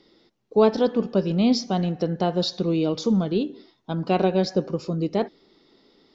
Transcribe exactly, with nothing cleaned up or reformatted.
Quatre torpediners van intentar destruir el submarí amb càrregues de profunditat.